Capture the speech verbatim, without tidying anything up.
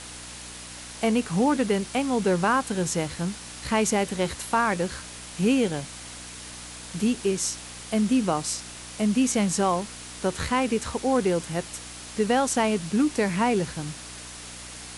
En ik hoorde den engel der wateren zeggen, gij zijt rechtvaardig, Heere. Die is, en die was, en die zijn zal, dat gij dit geoordeeld hebt, terwijl zij het bloed der heiligen